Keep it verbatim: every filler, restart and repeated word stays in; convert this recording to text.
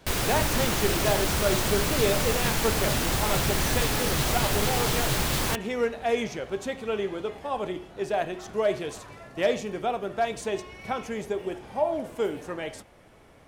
That tension is at its most severe in Africa, the conflict sector in South America, and here in Asia, particularly where the poverty is at its greatest. The Asian Development Bank says countries that withhold food from exports